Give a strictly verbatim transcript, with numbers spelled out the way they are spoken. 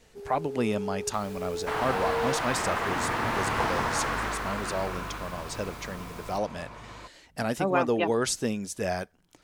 probably in my time when I was at Hard Rock, most of my stuff was, was below the surface. Mine was all internal. I was head of training and development. And I think oh, wow. one of the yeah. worst things that